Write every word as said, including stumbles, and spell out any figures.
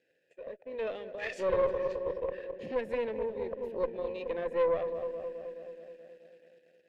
I seen a um, black woman. I seen a movie with Monique and Isaiah Ross.